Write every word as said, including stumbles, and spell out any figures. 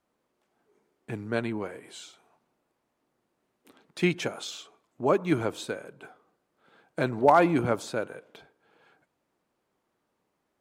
in many ways. Teach us what you have said and why you have said it,